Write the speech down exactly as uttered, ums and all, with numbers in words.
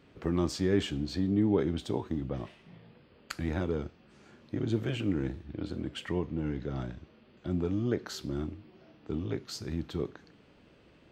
pronunciations, he knew what he was talking about. He had a, he was a visionary. He was an extraordinary guy. And the licks, man, the licks that he took